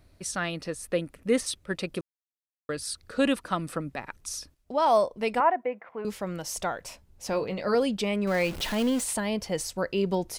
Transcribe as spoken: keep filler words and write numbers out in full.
Scientists think this particular virus could have come from bats. Well, they got a big clue from the start. So in early January, Chinese scientists were able